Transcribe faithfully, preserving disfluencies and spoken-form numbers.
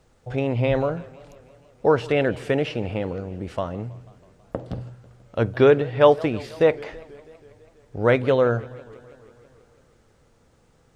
peen hammer or a standard finishing hammer would be fine. A good, healthy, thick, regular